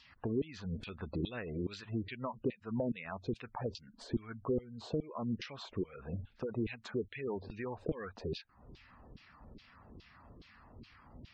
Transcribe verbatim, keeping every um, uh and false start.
The reason for the delay was that he could not get the money out of the peasants who had grown so untrustworthy that he had to appeal to the authorities.